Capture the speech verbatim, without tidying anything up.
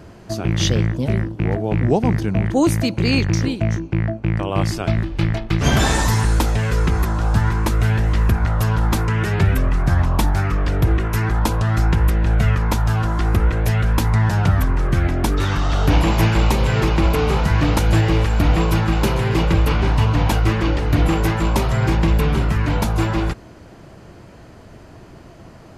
Šetnje. U ovom, u ovom trenutku. Pusti priču. Talasaj.